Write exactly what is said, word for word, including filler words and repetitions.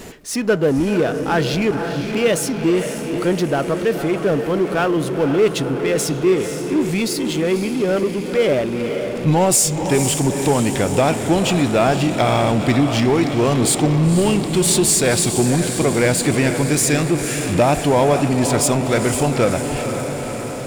Cidadania, Agir, P S D. O candidato a prefeito é Antônio Carlos Bonetti, do P S D, e o vice Jean Emiliano, do P L. Nós temos como tônica dar continuidade a um período de oito anos com muito sucesso, com muito progresso que vem acontecendo da atual administração Kleber Fontana.